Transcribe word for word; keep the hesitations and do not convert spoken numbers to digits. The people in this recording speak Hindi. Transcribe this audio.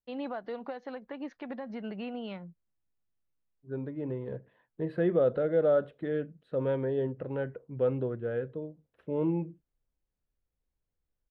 ही नहीं पाते, उनको ऐसा लगता है कि इसके बिना जिंदगी नहीं है। जिंदगी नहीं है। नहीं, सही बात है। अगर आज के समय में ये इंटरनेट बंद हो जाए तो फोन